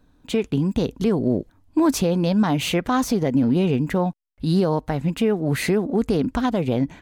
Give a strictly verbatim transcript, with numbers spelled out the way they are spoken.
之 零点六五。目前年满十八岁的纽约人中，已有 百分之五十五点八 的人